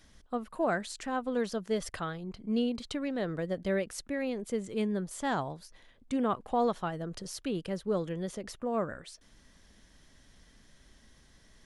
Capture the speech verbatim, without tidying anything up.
Of course, travelers of this kind need to remember that their experiences in themselves do not qualify them to speak as wilderness explorers.